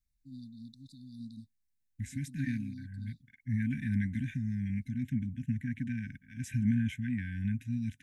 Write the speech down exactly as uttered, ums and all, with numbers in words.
يضغطوا قوي عندنا. بس يا اسطى هي ال- فالموضوع كان هي لا يعني الجراحة مقارنة بالبطنة كده كده أسهل منها شوية، يعني أنت تقدر